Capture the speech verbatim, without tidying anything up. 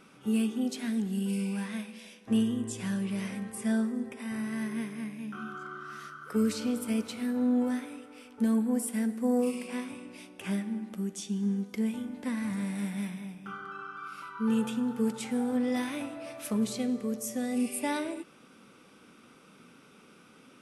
也一场意外，你悄然走开，故事在城外，浓雾散不开，看不清对白，你听不出来，风声不存在。